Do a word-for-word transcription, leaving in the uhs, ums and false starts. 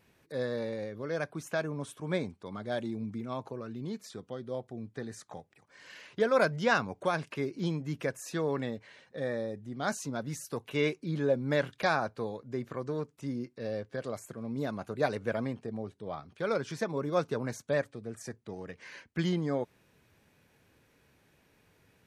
eh, voler acquistare uno strumento, magari un binocolo all'inizio, poi dopo un telescopio. E allora diamo qualche indicazione eh, di massima, visto che il mercato dei prodotti eh, per l'astronomia amatoriale è veramente molto ampio. Allora ci siamo rivolti a un esperto del settore, Plinio